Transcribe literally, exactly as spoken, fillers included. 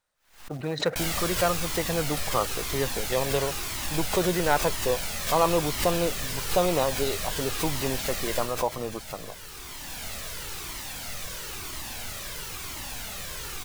জিনিসটা ফিল করি কারণ হচ্ছে এখানে দুঃখ আছে, ঠিক আছে? যেমন ধরো দুঃখ যদি না থাকতো তাহলে আমরা বুঝতাম বুঝতামই না যে আসলে সুখ জিনিসটা কি, এটা আমরা কখনোই বুঝতাম না।